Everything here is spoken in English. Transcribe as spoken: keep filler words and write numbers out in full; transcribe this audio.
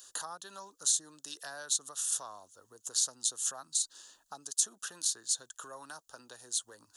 Cardinal assumed the airs of a father with the sons of France, and the two princes had grown up under his wing.